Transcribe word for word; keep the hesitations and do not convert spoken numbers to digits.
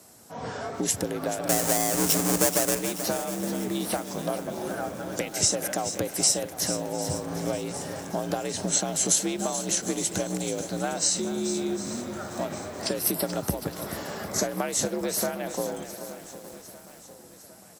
uspeli da, da, da uđu u dobar ritam i tako normalno. Peti set kao peti set, ovaj, on dali smo šansu svima, oni su bili spremniji od nas i on, čestitam na pobedu. Sad mali sa druge strane, ako